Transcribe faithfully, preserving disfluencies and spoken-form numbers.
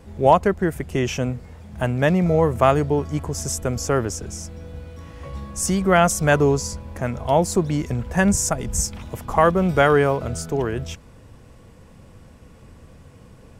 water purification, and many more valuable ecosystem services. Seagrass meadows can also be intense sites of carbon burial and storage,